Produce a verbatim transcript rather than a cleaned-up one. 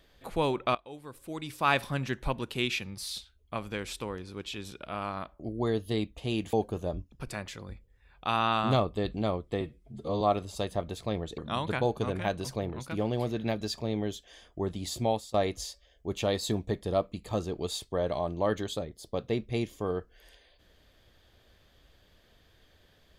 quote, uh, over forty-five hundred publications of their stories, which is... Uh, Where they paid folk of them. Potentially. Uh, no, they, no, they. A lot of the sites have disclaimers. Oh, okay. The bulk of them okay. had disclaimers. Okay. The only ones that didn't have disclaimers were the small sites, which I assume picked it up because it was spread on larger sites. But they paid for...